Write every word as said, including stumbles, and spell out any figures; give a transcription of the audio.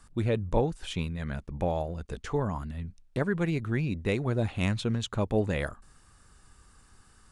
We had both seen them at the ball at the Turon, and everybody agreed they were the handsomest couple there.